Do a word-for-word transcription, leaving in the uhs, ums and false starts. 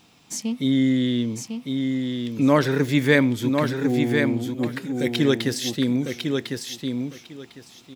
Sim. E, Sim. e nós revivemos, o nós que, revivemos o, o, o, aquilo a que assistimos, aquilo a que assistimos. Aquilo a que assistimos.